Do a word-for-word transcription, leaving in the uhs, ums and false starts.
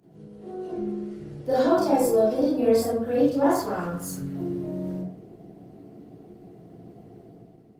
The hotel is located near some great restaurants.